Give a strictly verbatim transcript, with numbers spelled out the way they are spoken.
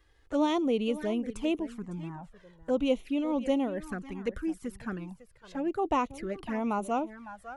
The landlady is laying the table for them now. There'll be a funeral dinner or something. The priest is coming. Shall we go back to it, Karamazov?